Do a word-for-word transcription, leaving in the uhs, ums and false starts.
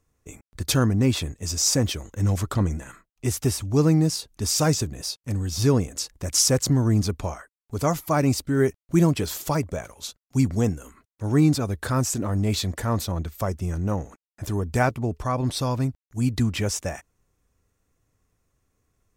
Determination is essential in overcoming them. It's this willingness, decisiveness, and resilience that sets Marines apart. With our fighting spirit, we don't just fight battles, we win them. Marines are the constant our nation counts on to fight the unknown. And through adaptable problem solving, we do just that.